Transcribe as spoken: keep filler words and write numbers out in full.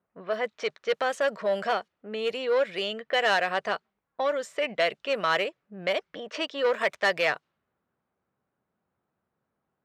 वह चिपचिपा सा घोंघा मेरी ओर रेंग कर आ रहा था और उससे डर के मारे मैं पीछे की ओर हटता गया।